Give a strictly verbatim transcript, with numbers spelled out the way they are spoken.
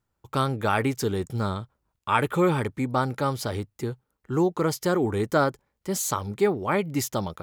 लोकांक गाडी चलयतना आडखळ हाडपी बांदकाम साहित्य लोक रस्त्यार उडयतात तें सामकें वायट दिसता म्हाका.